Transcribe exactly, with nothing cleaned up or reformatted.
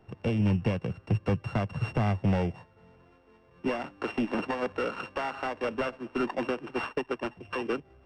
eenendertig. Dus dat gaat gestaag omhoog. Ja, precies. En zolang het uh, gestaag gaat, ja, blijft het natuurlijk ontzettend verschrikkelijk en vervelend.